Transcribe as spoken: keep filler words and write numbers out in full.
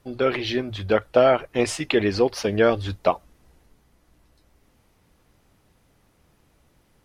D'origine du Docteur ainsi que les autres seigneurs du temps.